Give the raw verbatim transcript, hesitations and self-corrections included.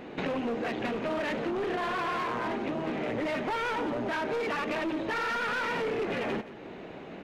Somos las cantoras de un rayo, le vamos a ir a cantar.